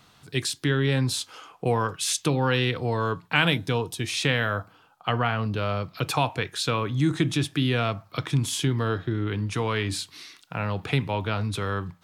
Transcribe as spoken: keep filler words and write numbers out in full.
experience or story or anecdote to share around a, a topic. So you could just be a, a consumer who enjoys, I don't know, paintball guns or